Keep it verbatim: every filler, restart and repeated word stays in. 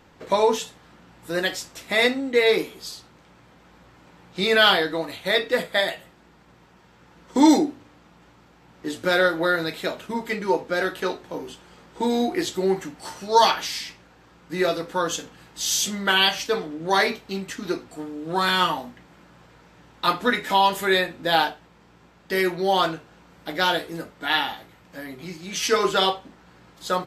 post for the next ten days. He and I are going head to head. Who is better at wearing the kilt? Who can do a better kilt pose? Who is going to crush the other person? Smash them right into the ground. I'm pretty confident that day one, I got it in the bag. I mean, he, he shows up some